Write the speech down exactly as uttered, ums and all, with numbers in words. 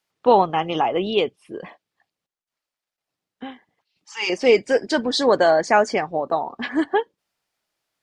不，哪里来的叶子？所以，所以这这不是我的消遣活动。